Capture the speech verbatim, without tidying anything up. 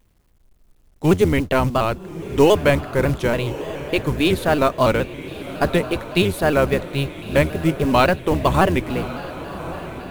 ਕੁਝ ਮਿੰਟਾਂ ਬਾਅਦ ਦੋ ਬੈਂਕ ਕਰਮਚਾਰੀ, ਇੱਕ ਵੀਹ ਸਾਲਾ ਔਰਤ ਅਤੇ ਇੱਕ ਤੀਹ ਸਾਲਾ ਵਿਅਕਤੀ ਬੈਂਕ ਦੀ ਇਮਾਰਤ ਤੋਂ ਬਾਹਰ ਨਿਕਲੇ।